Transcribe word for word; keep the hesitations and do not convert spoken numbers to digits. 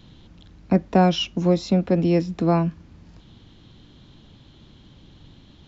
этаж восемь подъезд два